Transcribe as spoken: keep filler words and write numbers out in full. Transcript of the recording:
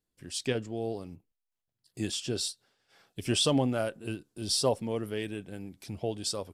your schedule. And it's just, if you're someone that is self-motivated and can hold yourself